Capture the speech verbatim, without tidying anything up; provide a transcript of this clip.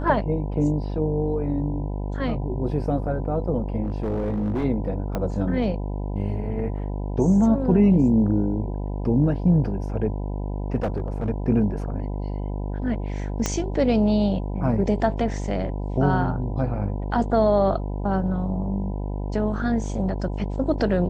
はい、腱鞘炎、はい、ご出産された後の腱鞘炎でみたいな形なんですか？はい、えー、どんなトレーニング、どんな頻度でされてたというか、されてるんですかね？はい、シンプルに腕立て伏せは、はいはいはい、あとあの上半身だとペットボトル